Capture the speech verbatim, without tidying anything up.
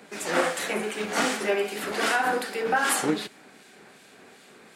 Ça va être très éclectique. Vous avez été photographe au tout départ. Oui.